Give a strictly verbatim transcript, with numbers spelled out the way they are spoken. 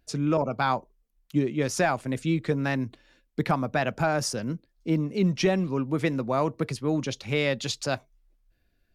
It's a lot about you, yourself. And if you can then become a better person in, in general within the world, because we're all just here just to